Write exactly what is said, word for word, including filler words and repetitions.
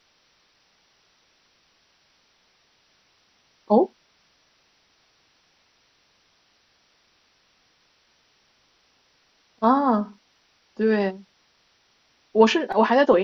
哦，啊，对，我是我还在抖音